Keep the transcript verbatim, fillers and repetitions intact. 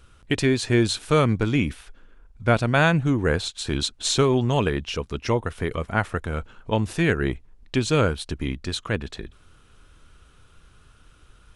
It is his firm belief that a man who rests his sole knowledge of the geography of Africa on theory deserves to be discredited.